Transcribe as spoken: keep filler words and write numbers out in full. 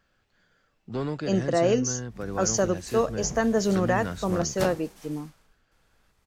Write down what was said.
Entre ells, el seductor és tan deshonorat com la seva víctima.